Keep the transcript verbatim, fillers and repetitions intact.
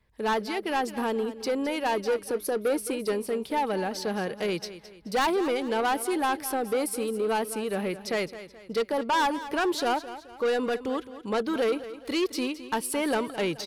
राज्यक राजधानी चेन्नई राज्यक सबसँ बेसी जनसंख्या वला शहर अछि, जाहिमे नवासी लाखसँ बेसी निवासी रहैत छथि, जकर बाद क्रमशः कोयम्बटूर, मदुरै, त्रिची आ सेलम अछि।